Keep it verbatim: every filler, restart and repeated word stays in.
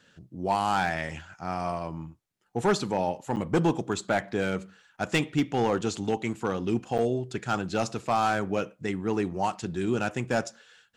Why? Um, well, first of all, from a biblical perspective, I think people are just looking for a loophole to kind of justify what they really want to do. And I think that's